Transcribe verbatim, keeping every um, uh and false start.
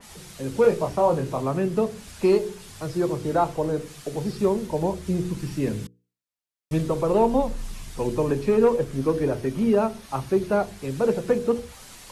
el jueves pasado en el Parlamento, que han sido consideradas por la oposición como insuficientes. Milton Perdomo, productor lechero, explicó que la sequía afecta en varios aspectos,